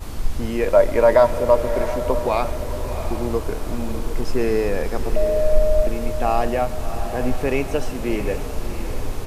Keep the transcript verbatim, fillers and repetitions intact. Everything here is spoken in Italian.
il ragazzo nato e cresciuto qua, uno che, che, si è, che ha fatto in Italia, la differenza si vede.